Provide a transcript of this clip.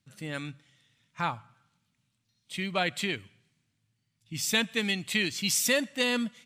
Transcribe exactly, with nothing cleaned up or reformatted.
him. How? Two by two. He sent them in twos. He sent them